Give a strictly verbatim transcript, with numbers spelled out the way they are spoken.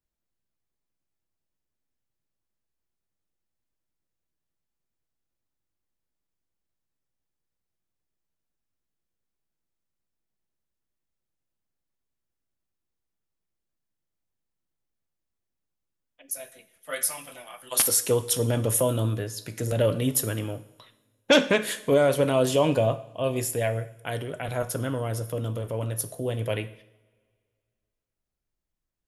Exactly. For example, now I've lost the skill to remember phone numbers because I don't need to anymore. Whereas when I was younger, obviously I, I'd I'd have to memorize a phone number if I wanted to call anybody.